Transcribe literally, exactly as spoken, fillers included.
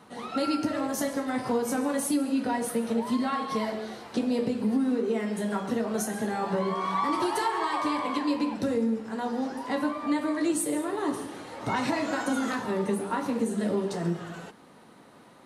Maybe put it on the second record, so I want to see what you guys think, and if you like it, give me a big woo at the end and I'll put it on the second album. And if you don't like it, then give me a big boo and I won't ever, never release it in my life. But I hope that doesn't happen, because I think it's a little gem.